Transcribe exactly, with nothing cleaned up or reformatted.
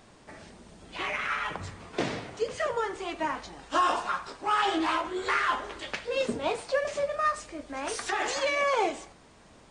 Get out! Did someone say badger? Oh, for crying out loud! Please, miss, do you want to see the mask we've made? Yes!